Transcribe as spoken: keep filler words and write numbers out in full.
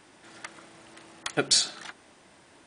Oops.